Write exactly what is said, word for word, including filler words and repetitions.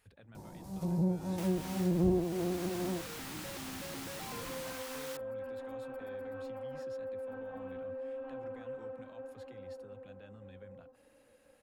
at man bør ændre det. Det skal også, hvad kan man sige, vises, at det foregår ordentligt, og der vil du gerne åbne op forskellige steder, blandt andet med, hvem der